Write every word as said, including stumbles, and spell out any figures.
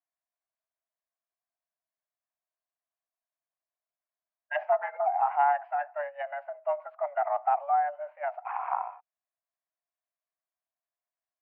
Esa misma, ajá, exacto, y en ese entonces con derrotarlo a él decías, ah,